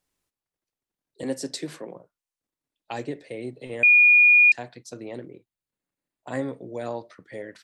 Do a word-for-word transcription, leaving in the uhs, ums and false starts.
And it's a two for one. I get paid and tactics of the enemy. I'm well prepared